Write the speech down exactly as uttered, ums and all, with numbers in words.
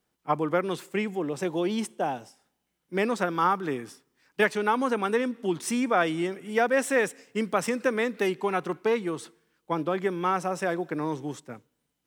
a volvernos frívolos, egoístas, menos amables. Reaccionamos de manera impulsiva y, y a veces impacientemente y con atropellos cuando alguien más hace algo que no nos gusta.